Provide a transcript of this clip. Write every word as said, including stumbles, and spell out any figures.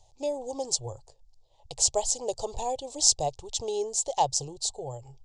mere woman's work, expressing the comparative respect which means the absolute scorn.